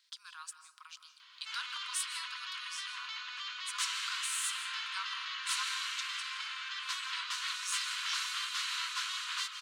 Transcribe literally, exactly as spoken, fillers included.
такими разными упражнениями. И только после этого, друзья, за сколько сил тогда мы закончим делать.